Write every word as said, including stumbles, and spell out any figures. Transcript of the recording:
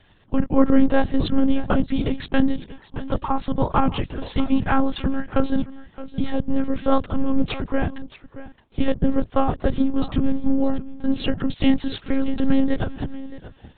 When ordering that his money might be expended with the possible object of saving Alice from her cousin, he had never felt a moment's regret. He had never thought that he was doing more than circumstances fairly demanded of him.